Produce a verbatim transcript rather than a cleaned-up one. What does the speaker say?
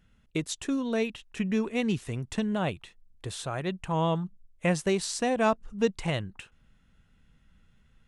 "It's too late to do anything tonight," decided Tom, as they set up the tent.